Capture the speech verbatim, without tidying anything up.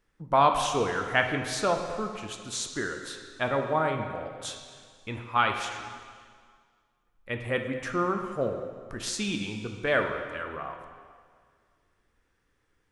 Bob Sawyer had himself purchased the spirits at a wine vault in High Street, and had returned home preceding the bearer thereof.